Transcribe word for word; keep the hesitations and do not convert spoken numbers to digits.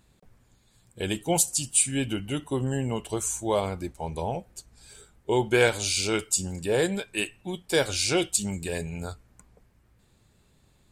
Elle est constituée de deux communes autrefois indépendantes, Oberjettingen et Unterjettingen.